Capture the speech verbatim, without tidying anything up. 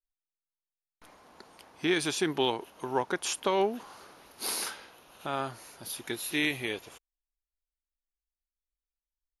Here is a simple rocket stove. Uh, as you can see here, the